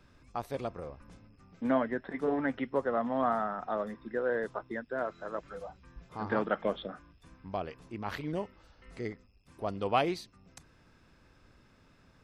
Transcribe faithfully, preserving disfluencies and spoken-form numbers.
hacer la prueba. No, yo estoy con un equipo que vamos a, a domicilio de pacientes a hacer la prueba, Ajá. entre otras cosas. Vale, imagino que cuando vais